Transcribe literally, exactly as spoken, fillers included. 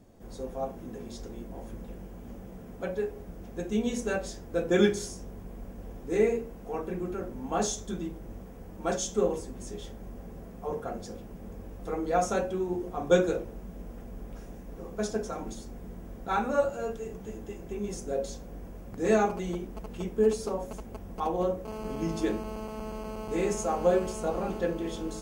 so far in the history of India. But uh, the thing is that the Dalits, they contributed much to the much to our civilization, our culture. From Vyasa to Ambedkar, best examples. Another uh, the, the, the thing is that they are the keepers of our religion. They survived several temptations